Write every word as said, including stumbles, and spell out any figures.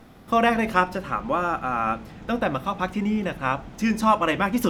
ข้อแรกเลยครับจะถามว่าตั้งแต่มาเข้าพักที่นี่นะครับชื่นชอบอะไรมากที่สุด